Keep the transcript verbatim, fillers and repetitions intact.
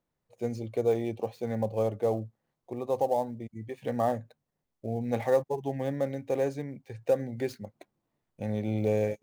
تنزل كده إيه، تروح سينما تغيّر جو، كل ده طبعًا بي بيفرق معاك. ومن الحاجات برضه المهمة إن أنت لازم تهتم بجسمك، يعني ال